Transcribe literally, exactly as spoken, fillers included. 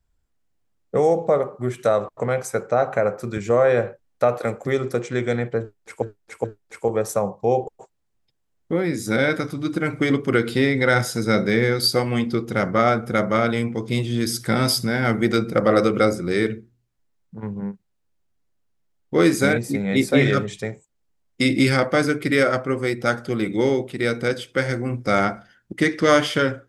Opa, Gustavo, como é que você tá, cara? Tudo jóia? Tá tranquilo? Tô te ligando aí pra gente con- te con- te conversar um pouco. Pois é, tá tudo tranquilo por aqui, graças a Deus. Só muito trabalho, trabalho e um pouquinho de descanso, né? A vida do trabalhador brasileiro. Uhum. Pois é, Sim, e, sim, é isso e, e, aí. A ra- gente tem. e- e, rapaz, eu queria aproveitar que tu ligou, eu queria até te perguntar, o que que tu acha